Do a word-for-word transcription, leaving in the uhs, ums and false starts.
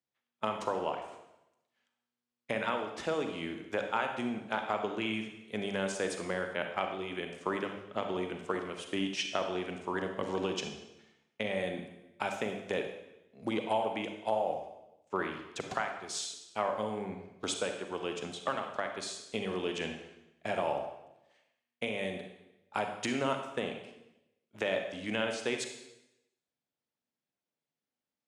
I'm pro-life. And I will tell you that I do, I believe in the United States of America. I believe in freedom. I believe in freedom of speech. I believe in freedom of religion. And I think that we ought to be all free to practice our own respective religions, or not practice any religion at all. And I do not think that the United States